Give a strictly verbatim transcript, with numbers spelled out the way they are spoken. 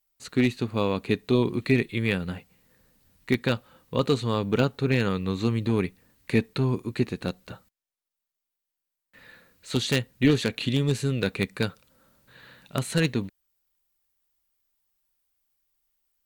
クリストファーは決闘を受ける意味はない。結果、ワトソンはブラッドレーナーの望み通り、決闘を受けて立った。そして、両者切り結んだ結果、あっさりと